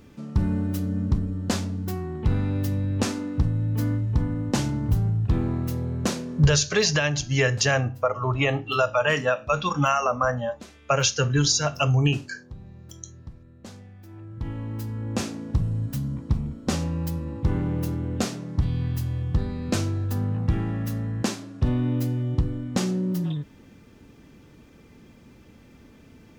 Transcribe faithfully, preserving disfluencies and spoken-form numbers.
Després d'anys viatjant per l'Orient, la parella va tornar a Alemanya per establir-se a Munic.